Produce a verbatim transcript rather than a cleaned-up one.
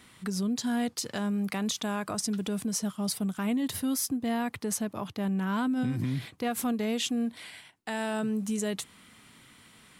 Gesundheit ähm, ganz stark aus dem Bedürfnis heraus von Reinhild Fürstenberg, deshalb auch der Name mhm. der Foundation, ähm, die seit